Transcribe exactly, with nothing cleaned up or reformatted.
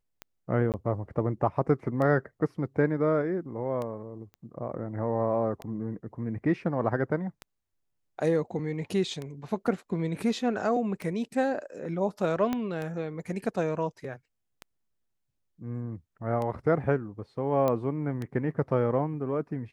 ايوه فاهمك. طب انت حاطط في دماغك القسم التاني ده ايه اللي هو؟ آه يعني هو كوميونيكيشن ولا حاجة تانية؟ ايوه كوميونيكيشن، بفكر في كوميونيكيشن او ميكانيكا، اللي هو طيران، آه، ميكانيكا طيارات يعني. امم هو اختيار حلو، بس هو اظن ميكانيكا طيران دلوقتي